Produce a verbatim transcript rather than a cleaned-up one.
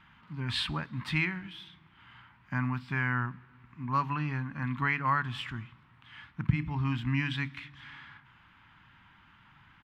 their sweat and tears, and with their lovely and, and great artistry. The people whose music